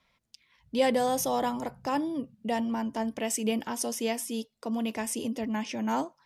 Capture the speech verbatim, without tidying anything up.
Dia adalah seorang rekan dan mantan presiden Asosiasi Komunikasi Internasional